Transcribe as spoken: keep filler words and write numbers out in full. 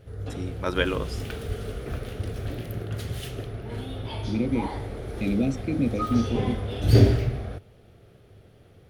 Sí, más veloz. Mira que el básquet me parece mejor.